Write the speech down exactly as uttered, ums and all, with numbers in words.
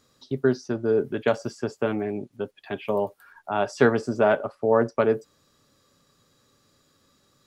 keepers to the, the justice system and the potential uh, services that affords, but it's